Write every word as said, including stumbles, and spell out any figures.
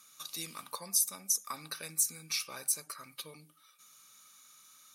dem an Konstanz angrenzenden Schweizer Kanton